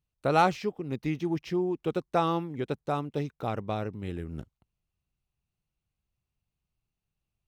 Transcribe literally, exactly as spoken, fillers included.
تلاشُک نٔتیٖجہٕ وٕچھِو توٚتتھ تام یوٚتتھ تام تۄہہِ کارٕبار میلٮ۪و نہٕ۔